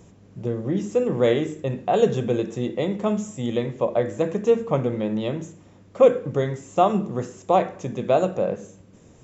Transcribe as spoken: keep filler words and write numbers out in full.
The recent raise in eligibility income ceiling for executive condominiums could bring some respite to developers